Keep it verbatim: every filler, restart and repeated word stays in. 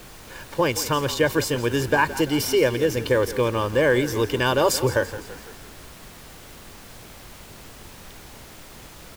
Points, Thomas Jefferson with his back to D C. I mean, he doesn't care what's going on there. He's looking out elsewhere.